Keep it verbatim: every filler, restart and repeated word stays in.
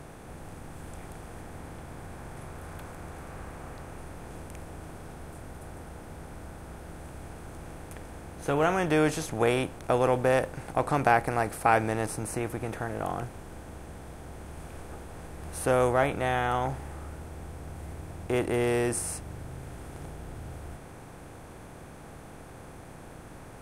So what I'm going to do is just wait a little bit. I'll come back in like five minutes and see if we can turn it on. So right now it is